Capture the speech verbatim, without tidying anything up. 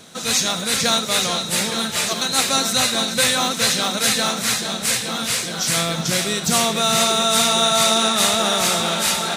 شهر کربلا آقا نفس زدن به یاد شهر کربلا شب که بیتابد